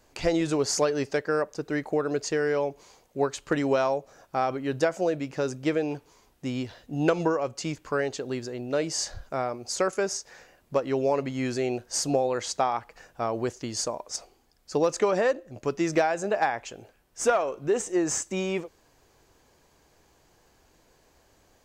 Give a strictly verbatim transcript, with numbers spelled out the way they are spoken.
Can use it with slightly thicker, up to three quarter material. Works pretty well, uh, but you're definitely, because given the number of teeth per inch, it leaves a nice um, surface, but you'll want to be using smaller stock uh, with these saws. So let's go ahead and put these guys into action. So this is Steve